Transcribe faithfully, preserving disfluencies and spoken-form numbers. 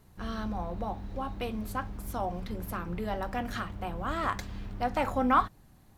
หมอบอกว่าเป็นสัก สองถึงสาม เดือนแล้วกันค่ะแต่ว่าแล้วแต่คนเนาะ